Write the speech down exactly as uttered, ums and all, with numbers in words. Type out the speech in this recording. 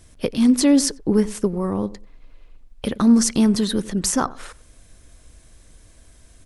It answers with the world. It almost answers with himself.